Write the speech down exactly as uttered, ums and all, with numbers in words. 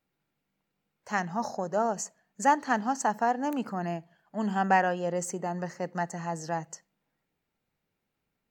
تنها خداست. زن تنها سفر نمی کنه. اون هم برای رسیدن به خدمت حضرت.